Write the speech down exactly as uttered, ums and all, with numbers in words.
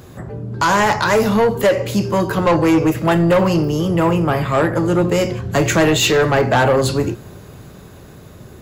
I, I hope that people come away with one, knowing me, knowing my heart a little bit. I try to share my battles with